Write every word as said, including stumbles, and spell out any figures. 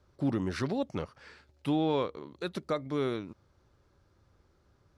курами животных, то это как бы